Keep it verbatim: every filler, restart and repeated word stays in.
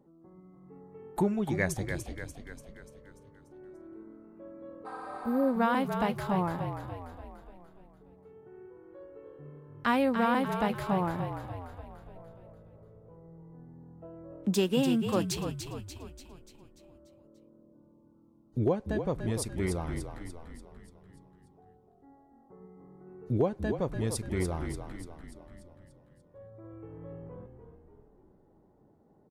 ¿Cómo llegaste aquí? You arrived by car. I arrived by car. Llegué en coche. What type of music do you like? What type of music do you like?